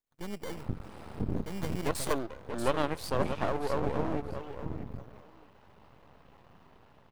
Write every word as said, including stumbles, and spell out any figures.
جامد قوي، مكان جميل وصل. اللي انا نفسي اروحها قوي قوي قوي